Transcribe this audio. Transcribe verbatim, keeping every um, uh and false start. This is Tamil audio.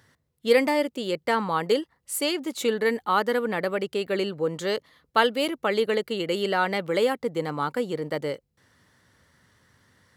இரண்டாயிரத்தி எட்டாம் ஆண்டில், சேவ் தி சில்ட்ரன் ஆதரவு நடவடிக்கைகளில் ஒன்று பல்வேறு பள்ளிகளுக்கு இடையிலான விளையாட்டு தினமாக இருந்தது.